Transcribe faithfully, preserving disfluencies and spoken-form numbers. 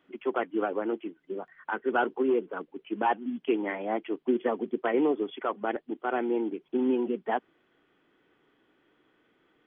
chokwadi vanochiziva, asi vari kuedza kuti vabike nyaya yacho kuitira kuti painozosvika kuparamende inenge dha